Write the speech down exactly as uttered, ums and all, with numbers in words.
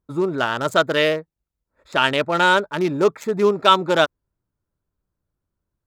अजून ल्हान आसात रे? शाणेपणान आनी लक्ष दिवन काम करात.